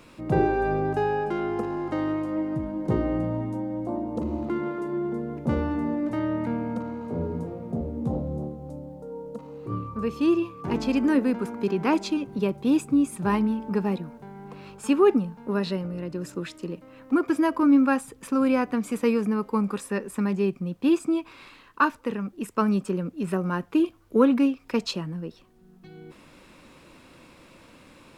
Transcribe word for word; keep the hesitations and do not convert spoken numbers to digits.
В эфире очередной выпуск передачи «Я песней с вами говорю». Сегодня, уважаемые радиослушатели, мы познакомим вас с лауреатом Всесоюзного конкурса самодеятельной песни, автором-исполнителем из Алма-Аты Ольгой Качановой.